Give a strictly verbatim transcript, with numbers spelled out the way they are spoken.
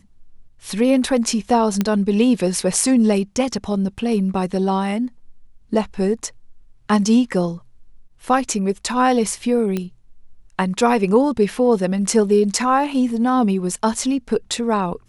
Three and twenty thousand unbelievers were soon laid dead upon the plain by the lion, leopard, and eagle, fighting with tireless fury, and driving all before them until the entire heathen army was utterly put to rout.